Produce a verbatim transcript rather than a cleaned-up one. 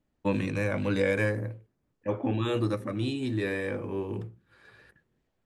homem, né? A mulher é, é o comando da família, é o...